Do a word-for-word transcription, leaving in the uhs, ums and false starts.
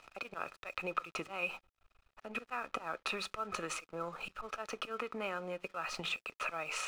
I did not expect anybody today. And without doubt, to respond to the signal, he pulled out a gilded nail near the glass and shook it thrice.